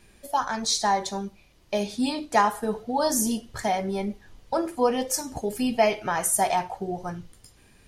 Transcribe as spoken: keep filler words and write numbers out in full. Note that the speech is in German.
Die Veranstaltung erhielt dafür hohe Siegprämien und wurde zum Profi-Weltmeister erkoren.